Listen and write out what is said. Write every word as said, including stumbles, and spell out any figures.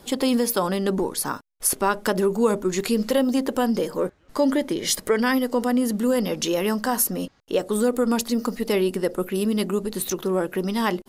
që të investonin në bursa. SPAK ka dërguar për gjykim trembëdhjetë të pandehur. Konkretisht, pronarin e kompanisë Blue Energy, Arion Kasmi, i akuzuar për mashtrim kompjuterik dhe për krijimin e grupit të strukturuar kriminal.